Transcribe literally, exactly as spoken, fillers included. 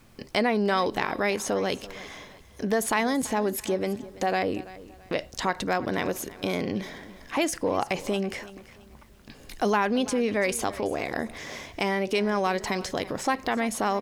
And I know that, right? So like the silence that was given that I talked about when I was in high school, I think allowed me to be very self-aware, and it gave me a lot of time to like reflect on myself.